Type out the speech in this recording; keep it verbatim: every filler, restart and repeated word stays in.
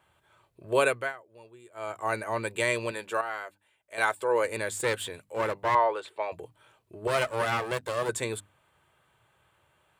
What about when we uh on on the game winning drive and I throw an interception or the ball is fumbled? What or I let the other team